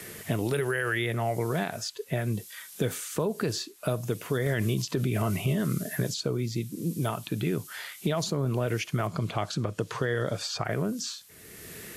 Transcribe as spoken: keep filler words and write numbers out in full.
and literary and all the rest. And the focus of the prayer needs to be on him, and it's so easy not to do. He also, in Letters to Malcolm, talks about the prayer of silence.